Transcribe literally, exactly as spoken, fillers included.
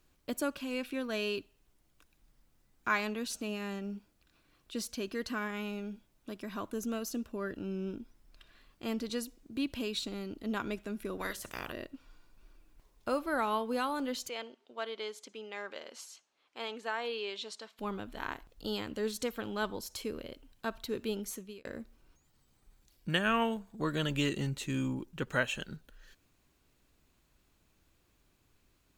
It's okay if you're late. I understand. Just take your time. Like, your health is most important. And to just be patient and not make them feel worse about it. Overall, we all understand what it is to be nervous. And anxiety is just a form of that. And there's different levels to it, up to it being severe. Now we're going to get into depression.